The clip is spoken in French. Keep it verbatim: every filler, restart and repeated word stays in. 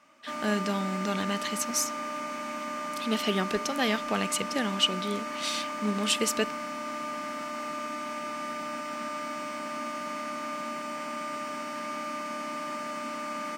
euh, dans, dans la matrescence. Il m'a fallu un peu de temps d'ailleurs pour l'accepter. Alors aujourd'hui, au moment où je fais ce podcast,